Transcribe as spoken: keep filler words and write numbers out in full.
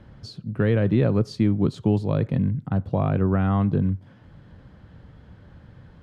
It's a great idea. Let's see what school's like. And I applied around, and